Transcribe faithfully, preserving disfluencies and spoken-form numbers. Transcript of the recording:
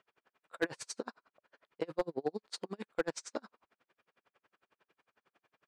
klessa. Jeg var våt som ei klessa.